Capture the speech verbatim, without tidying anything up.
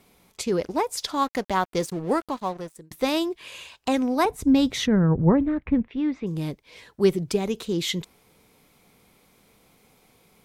to it. Let's talk about this workaholism thing, and let's make sure we're not confusing it with dedication.